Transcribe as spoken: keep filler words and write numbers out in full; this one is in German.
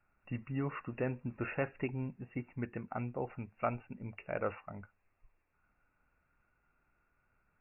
Die Bio-Studenten beschäftigen sich mit dem Anbau von Pflanzen im Kleiderschrank.